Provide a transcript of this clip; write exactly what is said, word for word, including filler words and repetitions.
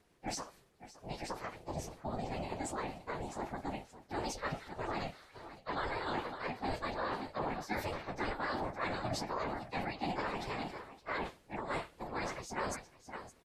yourself. Make yourself happy. That is the only thing in this life that makes life worth living. Don't make you happy. I'm provided. I'm on my own. I play with my dog. I want to go surfing. I play a wild. I ride my motorcycle. I work every day that I can. I, you know what? The wise I suppose.